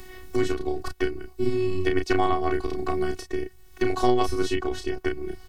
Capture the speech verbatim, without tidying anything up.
文章とか送ってんのよ。でめっちゃマナー悪いことも考えてて、でも顔は涼しい顔してやってんのね。